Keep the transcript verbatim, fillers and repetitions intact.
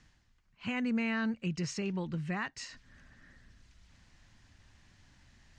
handyman, a disabled vet.